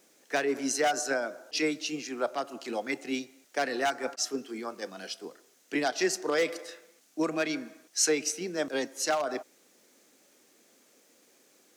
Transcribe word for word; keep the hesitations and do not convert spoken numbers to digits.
care vizează cei cinci virgulă patru kilometri care leagă Sfântul Ion de Mănăștur. Prin acest proiect urmărim să extindem rețeaua de